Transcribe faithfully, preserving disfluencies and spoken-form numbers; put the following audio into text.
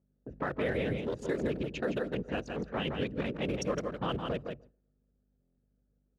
With barbarian will certainly be charged with as primary any sort of conflict.